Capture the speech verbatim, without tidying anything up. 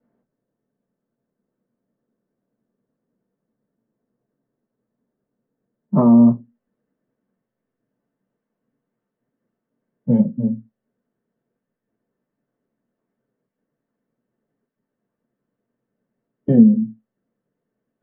Ờ. Ừ, ừ. Ừ.